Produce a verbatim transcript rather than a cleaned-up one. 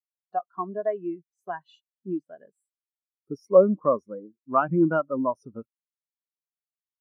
dot com dot a u slash newsletters. For Sloane Crosley, writing about the loss of a